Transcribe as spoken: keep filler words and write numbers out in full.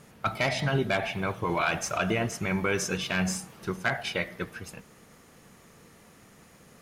Occasionally, Backchannel provides audience members a chance to fact-check the presenter.